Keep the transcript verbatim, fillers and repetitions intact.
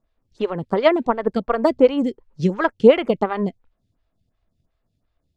இவனை கல்யாணம் பண்ணதுக்கு அப்புறம் தான் தெரியுது எவ்வளவு கேடு கெட்டவன்னு.